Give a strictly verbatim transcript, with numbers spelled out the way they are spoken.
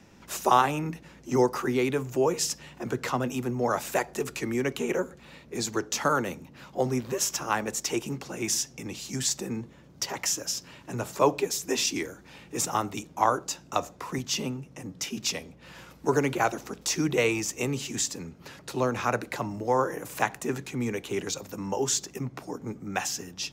find your creative voice and become an even more effective communicator is returning. Only this time it's taking place in Houston, Texas. And the focus this year is on the art of preaching and teaching. We're gonna gather for two days in Houston to learn how to become more effective communicators of the most important message